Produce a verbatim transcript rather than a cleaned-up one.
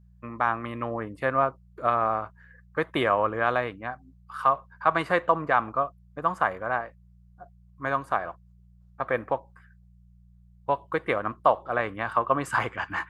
บางเมนูอย่างเช่นว่าเอ่อก๋วยเตี๋ยวหรืออะไรอย่างเงี้ยเขาถ้าไม่ใช่ต้มยำก็ไม่ต้องใส่ก็ได้ไม่ต้องใส่หรอกถ้าเป็นพวกพวกก๋วยเตี๋ยวน้ำตกอะไรอย่างเงี้ยเขาก็ไม่ใส่กันนะ